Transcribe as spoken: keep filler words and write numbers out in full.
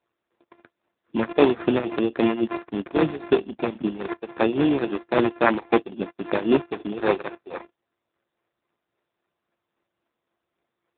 Мостовый селялся в экономические кризисы и кабины. Остальными же стали самых опытных специалистов мира в России.